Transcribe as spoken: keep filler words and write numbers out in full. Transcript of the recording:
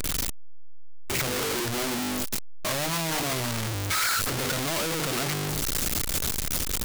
اه ده كان نوع ايه؟ ده كان اكل